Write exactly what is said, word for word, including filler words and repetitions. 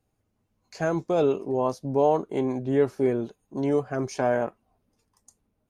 Campbell was born in Deerfield, New Hampshire.